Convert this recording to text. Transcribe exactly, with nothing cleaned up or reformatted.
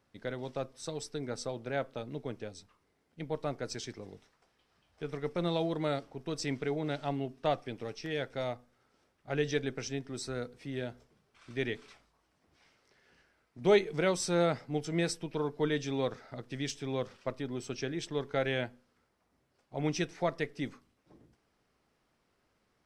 care votați sau stânga sau dreapta, nu contează. Important că ați ieșit la vot. Pentru că până la urmă, cu toții împreună am luptat pentru aceea ca alegerile președintelui să fie directe. Doi, vreau să mulțumesc tuturor colegilor, activiștilor Partidului Socialiștilor care au muncit foarte activ